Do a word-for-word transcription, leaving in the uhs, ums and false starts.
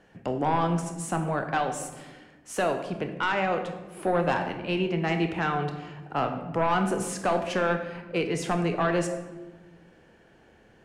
belongs somewhere else. So keep an eye out for that. An eighty to ninety pound uh, bronze sculpture. It is from the artist